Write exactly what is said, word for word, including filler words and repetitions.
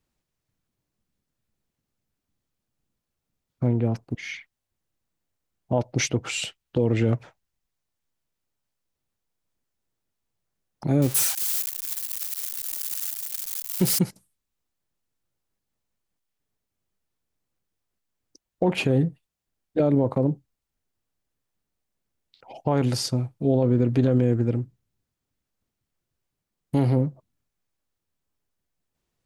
Hangi altmış? altmış dokuz. Doğru cevap. Evet. Okey. Gel bakalım. Hayırlısı olabilir. Bilemeyebilirim. Hı hı.